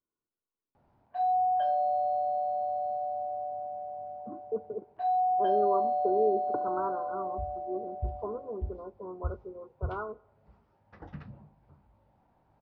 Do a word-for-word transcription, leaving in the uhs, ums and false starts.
É, eu amo peixe, camarão, assim, a gente come muito, né? Como eu moro aqui no litoral.